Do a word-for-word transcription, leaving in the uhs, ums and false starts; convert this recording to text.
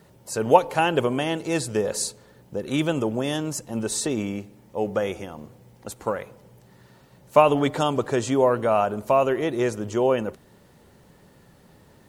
said, "What kind of a man is this, that even the winds and the sea obey him?" Let's pray. Father, we come because you are God. And Father, it is the joy and the